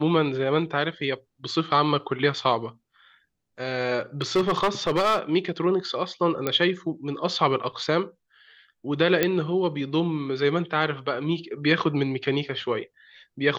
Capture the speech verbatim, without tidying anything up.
عموما زي ما انت عارف هي بصفة عامة كلية صعبة. آه، بصفة خاصة بقى ميكاترونكس أصلا أنا شايفه من أصعب الأقسام. وده لأن هو بيضم زي ما انت عارف بقى ميك بياخد من ميكانيكا شوية،